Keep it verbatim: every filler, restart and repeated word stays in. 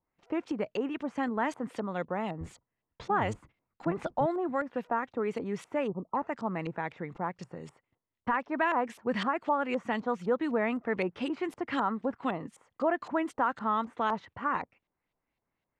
fifty to eighty percent less than similar brands. Plus, Quince only works with factories that use safe and ethical manufacturing practices. Pack your bags with high-quality essentials you'll be wearing for vacations to come with Quince. Go to quince dot com slash pack